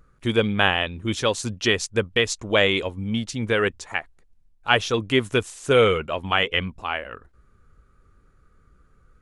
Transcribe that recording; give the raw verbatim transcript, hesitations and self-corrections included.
To the man who shall suggest the best way of meeting their attack, I shall give the third of my empire.